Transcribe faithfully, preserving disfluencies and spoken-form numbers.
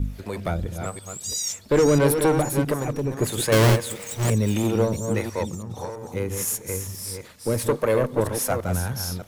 muy padres, ¿no? Pero bueno, esto es básicamente lo que sucede en el libro de Job, ¿no? Es, es puesto a prueba por Satanás